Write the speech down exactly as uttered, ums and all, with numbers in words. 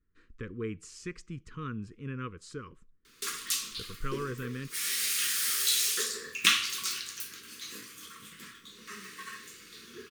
that weighed sixty tons in and of itself. The propeller, as I mentioned...